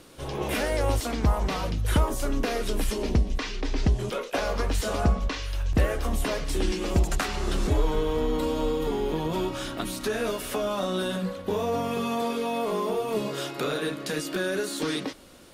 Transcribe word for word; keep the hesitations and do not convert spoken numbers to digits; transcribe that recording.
Chaos in my mind, constant deja vu. But every time, it comes back to you. Whoa, I'm still falling. Whoa, but it tastes bittersweet.